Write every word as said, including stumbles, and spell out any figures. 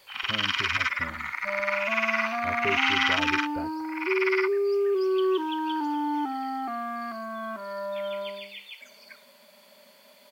Time to have fun. Our faith will guide us back.